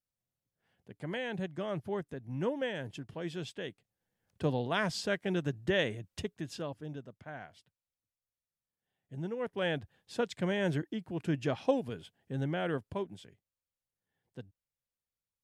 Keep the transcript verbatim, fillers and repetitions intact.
The command had gone forth that no man should place a stake till the last second of the day had ticked itself into the past. In the Northland, such commands are equal to Jehovah's in the matter of potency. The